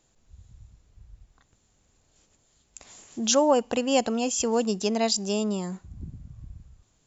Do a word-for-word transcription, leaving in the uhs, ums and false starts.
джой привет у меня сегодня день рождения